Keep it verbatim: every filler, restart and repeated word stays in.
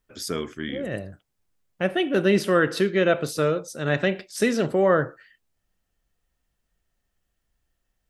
episode for you. Yeah. I think that these were two good episodes, and I think season four